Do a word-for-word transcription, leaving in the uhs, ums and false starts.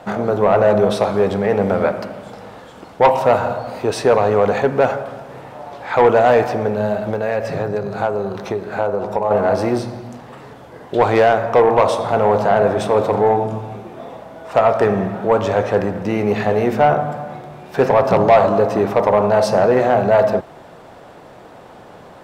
محمد وعلى آله وصحبه أجمعين، أما بعد. وقفة يسيرة أيها الأحبة حول آية من من آيات هذا هذا القرآن العزيز، وهي قول الله سبحانه وتعالى في سورة الروم: فأقم وجهك للدين حنيفا فطرة الله التي فطر الناس عليها لا تبديل